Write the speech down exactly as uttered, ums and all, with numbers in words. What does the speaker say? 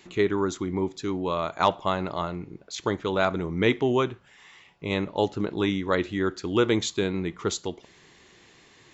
Caterers, we moved to uh, Alpine on Springfield Avenue in Maplewood, and ultimately right here to Livingston, the Crystal